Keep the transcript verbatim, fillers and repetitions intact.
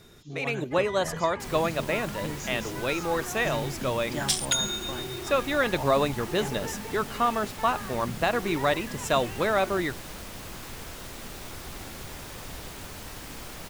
Meaning way less carts going abandoned and way more sales going... So if you're into growing your business, your commerce platform better be ready to sell wherever you're...